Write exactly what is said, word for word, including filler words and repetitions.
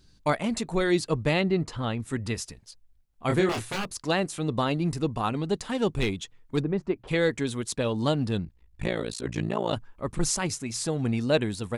Our antiquaries abandon time for distance. Our very fops glance from the binding to the bottom of the title page, where the mystic characters which spell London, Paris, or Genoa are precisely so many letters of